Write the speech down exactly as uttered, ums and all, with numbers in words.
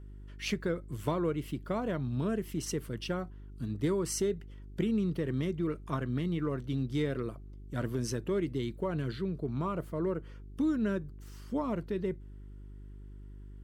și că valorificarea mărfii se făcea îndeosebi prin intermediul armenilor din Gherla, iar vânzătorii de icoane ajung cu marfa lor până foarte de